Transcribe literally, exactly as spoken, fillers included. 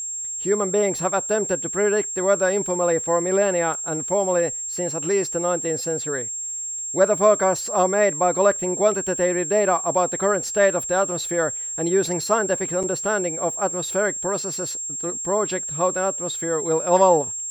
Human beings have attempted to predict the weather informally for millennia and formally since at least the nineteenth century. Weather forecasts are made by collecting quantitative data about the current state of the atmosphere and using scientific understanding of atmospheric processes to project how the atmosphere will evolve.